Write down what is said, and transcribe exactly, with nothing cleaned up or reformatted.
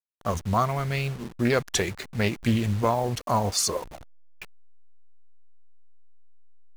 of monoamine reuptake may be involved also.